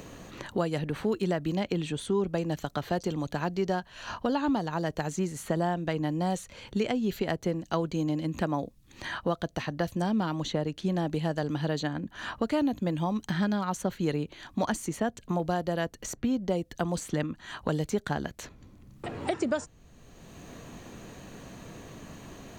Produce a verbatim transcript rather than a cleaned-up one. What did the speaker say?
ويهدف إلى بناء الجسور بين الثقافات المتعددة والعمل على تعزيز السلام بين الناس لأي فئة أو دين انتموا. وقد تحدثنا مع مشاركين بهذا المهرجان، وكانت منهم هنا عصافيري مؤسسة مبادرة سبيد ديت مسلم، والتي قالت: أنت بس